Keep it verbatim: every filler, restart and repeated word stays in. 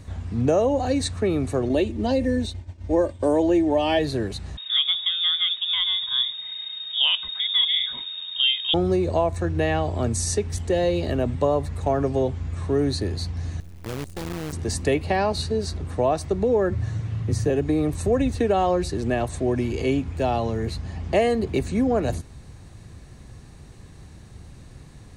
No ice cream for late nighters or early risers. Only offered now on six-day and above Carnival cruises. The other thing is the steakhouses across the board, instead of being forty-two dollars, is now forty-eight dollars. And if you want to